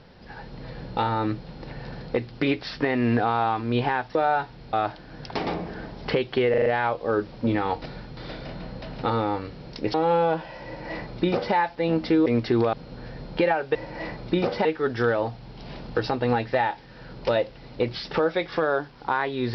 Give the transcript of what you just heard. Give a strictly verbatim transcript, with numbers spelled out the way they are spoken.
Um, it beats, then um, you have to uh, take it out, or you know, um, it's uh, beats having to to uh, get out of beats bigger drill or something like that. But it's perfect for I use.